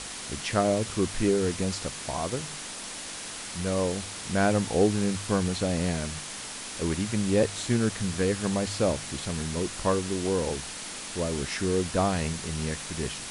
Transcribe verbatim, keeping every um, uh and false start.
A child to appear against a father? No, madam, old and infirm as I am, I would even yet sooner convey her myself to some remote part of the world, though I were sure of dying in the expedition.